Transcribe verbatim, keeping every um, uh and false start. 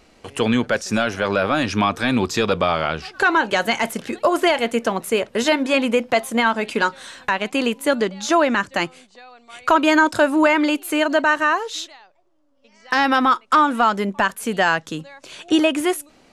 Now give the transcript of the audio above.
Retourner au patinage vers l'avant et je m'entraîne au tir de barrage. Comment le gardien a-t-il pu oser arrêter ton tir? J'aime bien l'idée de patiner en reculant. Arrêter les tirs de Joe et Martin. Combien d'entre vous aiment les tirs de barrage? Un moment enlevant d'une partie de hockey. Il existe